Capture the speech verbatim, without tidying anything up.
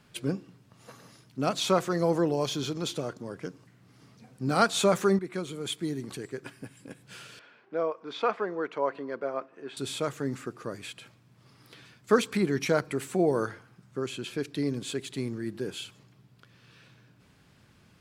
not suffering over losses in the stock market, not suffering because of a speeding ticket. No, the suffering we're talking about is the suffering for Christ. First Peter chapter four, verses fifteen and sixteen read this.